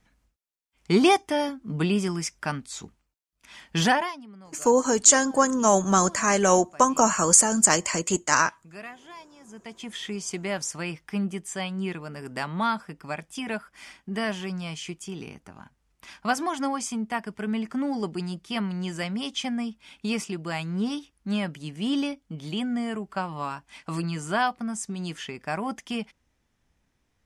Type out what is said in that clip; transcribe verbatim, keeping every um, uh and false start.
Лето близилось к концу. 府去將軍澳茂泰路幫個後生仔睇鐵打。Горожане, заточившие себя в своих кондиционированных домах и квартирах, даже не ощутили этого. Возможно, осень так и промелькнула бы никем не замеченной, если бы о ней не объявили длинные рукава, внезапно сменившие короткие,